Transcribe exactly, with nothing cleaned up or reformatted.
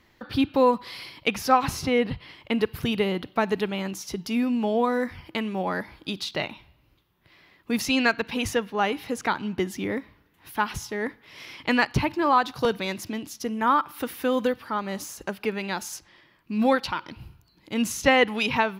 People exhausted and depleted by the demands to do more and more each day. We've seen that the pace of life has gotten busier, faster, and that technological advancements did not fulfill their promise of giving us more time. Instead, we have